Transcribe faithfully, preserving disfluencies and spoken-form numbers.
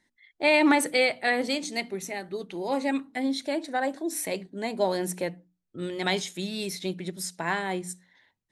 É, mas é, a gente, né, por ser adulto hoje, é- a gente quer, a gente vai lá e consegue, né? Igual antes, que é, hum, é mais difícil, tinha que pedir pros pais.